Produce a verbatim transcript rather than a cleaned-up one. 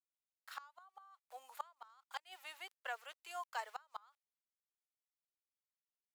ખાવામાં, ઊંઘવામાં અને વિવિધ પ્રવૃત્તિઓ કરવામાં